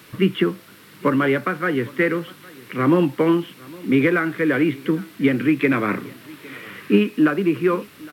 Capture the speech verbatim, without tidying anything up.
dicho por María Paz Ballesteros, Ramón Pons, Miguel Ángel Aristu y Enrique Navarro, y la dirigió